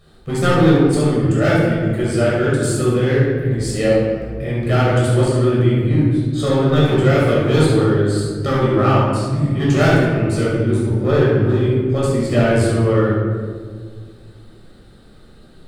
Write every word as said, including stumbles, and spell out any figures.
But he's not really someone who would draft me because Zach Ertz is still there and he's yep. and Goddard just wasn't really being used. So in like a draft like this where it's thirty rounds, mm-hmm. you're drafting the most useful player in the league. Plus these guys who are